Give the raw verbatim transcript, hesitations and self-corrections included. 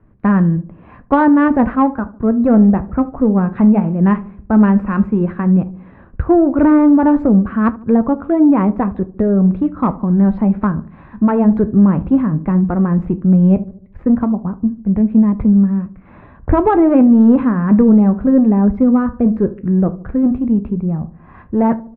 ตันก็น่าจะเท่ากับรถยนต์แบบครอบครัวคันใหญ่เลยนะประมาณ สามถึงสี่ คันเนี่ยถูกแรงมรสุมพัดแล้วก็เคลื่อนย้ายจากจุดเดิมที่ขอบของแนวชายฝั่งมายังจุดใหม่ที่ห่างกันประมาณสิบเมตรซึ่งเขาบอกว่าเป็นเรื่องที่น่าทึ่งมากเพราะบริเวณนี้หาดูแนวคลื่นแล้วเชื่อว่าเป็นจุดหลบคลื่นที่ดีทีเดียวและ